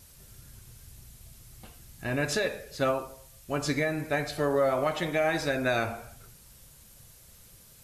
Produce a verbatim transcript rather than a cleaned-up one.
And that's it. So once again, thanks for uh, watching, guys, and uh,